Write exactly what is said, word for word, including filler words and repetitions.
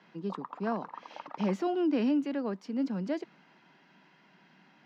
게 좋고요. 배송 대행지를 거치는 전자제